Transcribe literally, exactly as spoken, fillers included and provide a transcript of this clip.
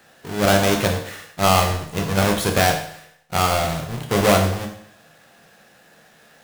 what I make, and um, in, in the hopes that that uh, will run